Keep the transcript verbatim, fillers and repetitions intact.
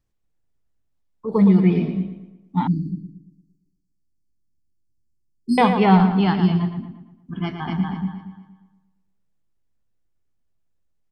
Bukan juri. Heeh. Iya, iya, iya, iya. Berkaitan.